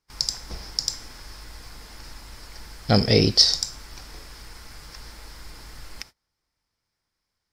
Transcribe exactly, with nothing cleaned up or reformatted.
num eight